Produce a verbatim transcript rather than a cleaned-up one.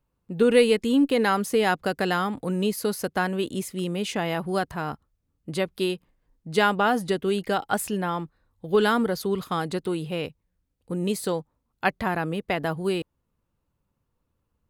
درِ یتیم کے نام سے آپ کا کلام انیس سو ستانوے عیسوی میں شائع ہوا تھا جبکہ جانباز جتوئی کا اصل نام غلام رسول خاں جتوئی ہے انیس سو اٹھارہ میں پیدا ہوئے ۔